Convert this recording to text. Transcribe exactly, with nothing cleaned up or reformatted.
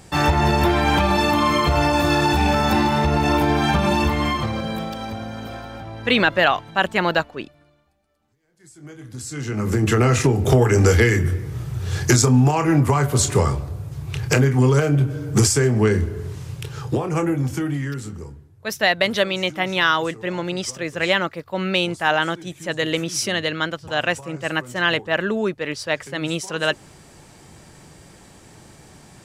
Prima però partiamo da qui. The anti-Semitic decision of the International Court in The Hague is a modern Dreyfus trial, and it will end the same way. one hundred thirty years ago. Questo è Benjamin Netanyahu, il primo ministro israeliano, che commenta la notizia dell'emissione del mandato d'arresto internazionale per lui, per il suo ex ministro della